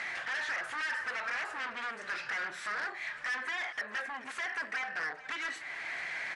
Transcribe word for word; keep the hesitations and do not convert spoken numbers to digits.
Хорошо, семнадцатый вопрос, мы близимся тоже к концу. В конце восьмидесятых годов перед...